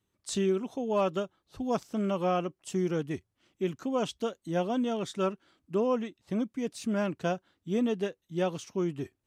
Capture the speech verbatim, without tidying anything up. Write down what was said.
Çiğri howada su astyna galyp çüýredi. Ilki başda ýagan ýagyşlar doli siňip ýetişmänkä ýene-de ýagyş goýdy.